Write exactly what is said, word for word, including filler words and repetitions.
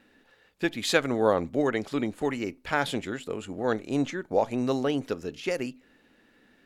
fifty-seven were on board, including forty-eight passengers, those who weren't injured, walking the length of the jetty.